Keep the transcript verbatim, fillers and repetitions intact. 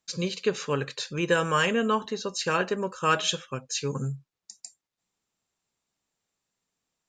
nicht gefolgt, weder meine noch die sozialdemokratische Fraktion.